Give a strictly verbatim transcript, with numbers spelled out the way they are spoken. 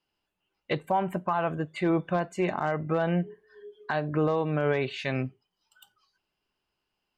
It forms a part of the Tirupati urban agglomeration.